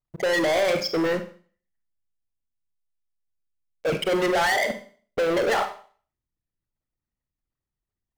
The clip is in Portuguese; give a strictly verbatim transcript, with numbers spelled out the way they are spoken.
internet, né? Aquele lá é bem legal.